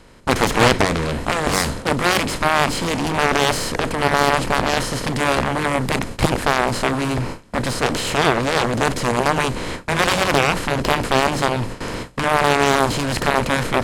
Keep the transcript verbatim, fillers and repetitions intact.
Which was great, by the way. Oh, it was a great experience. He had emailed us at the management and asked us to do it, and we were big Pete fans, so we were just like, sure, yeah, we'd love to. And then we, we really hit it off and became friends, and we were on our way, and she was coming through for